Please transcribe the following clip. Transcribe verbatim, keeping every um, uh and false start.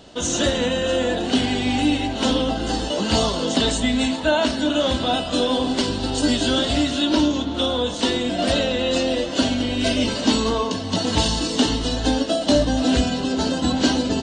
Żerliku, może świnik tak robato, zbliżo i żmuto,